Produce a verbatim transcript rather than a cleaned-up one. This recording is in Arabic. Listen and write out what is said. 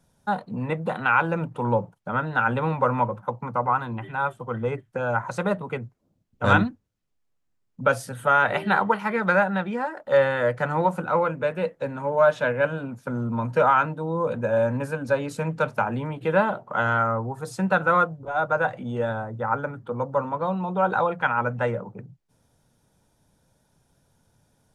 نبدأ نعلم الطلاب، تمام، نعلمهم برمجة بحكم طبعا ان احنا في كلية آه، حاسبات وكده. حلو. تمام. بس فاحنا اول حاجة بدأنا بيها آه، كان هو في الاول بادئ ان هو شغال في المنطقة عنده، ده نزل زي سنتر تعليمي كده، آه، وفي السنتر دوت بقى بدأ ي- يعلم الطلاب برمجة، والموضوع الاول كان على الضيق وكده.